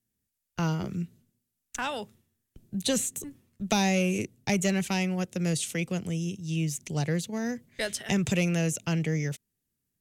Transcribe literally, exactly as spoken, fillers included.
Um, How? Just by identifying what the most frequently used letters were. Gotcha. And putting those under your